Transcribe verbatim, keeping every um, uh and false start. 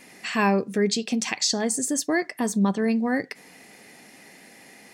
how Virgie contextualizes this work as mothering work.